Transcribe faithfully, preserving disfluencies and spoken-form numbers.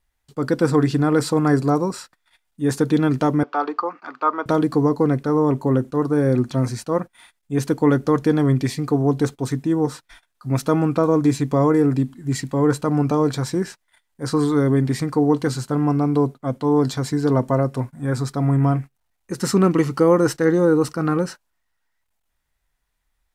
Los paquetes originales son aislados y este tiene el tab metálico. El tab metálico va conectado al colector del transistor y este colector tiene veinticinco voltios positivos. Como está montado al disipador y el disipador está montado al chasis, esos veinticinco voltios se están mandando a todo el chasis del aparato y eso está muy mal. Este es un amplificador de estéreo de dos canales.